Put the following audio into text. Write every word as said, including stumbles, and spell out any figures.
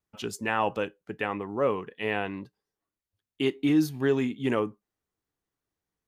just now, but but down the road. And it is really, you know,